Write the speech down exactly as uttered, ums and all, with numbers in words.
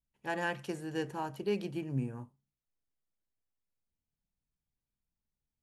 Yani herkese de tatile gidilmiyor.